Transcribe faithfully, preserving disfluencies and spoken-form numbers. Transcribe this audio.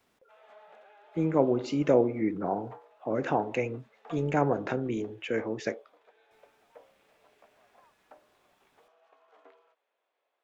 邊個會知道元朗海棠徑邊間雲吞麵最好食